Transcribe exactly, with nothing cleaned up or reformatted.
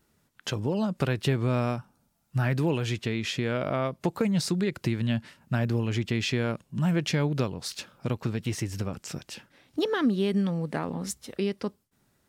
Čo bola pre teba najdôležitejšia a pokojne subjektívne najdôležitejšia, najväčšia udalosť roku dvetisícdvadsať? Nemám jednu udalosť. Je to